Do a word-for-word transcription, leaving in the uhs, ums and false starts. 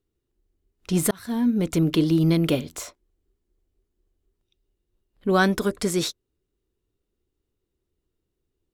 Die Sache mit dem geliehenen Geld. Luan drückte sich